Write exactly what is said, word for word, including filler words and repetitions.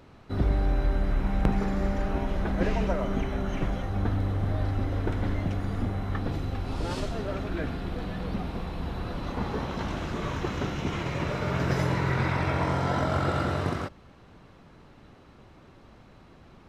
এটা কোন জায়গা? আমরা তো জায়গা চলে আসছি।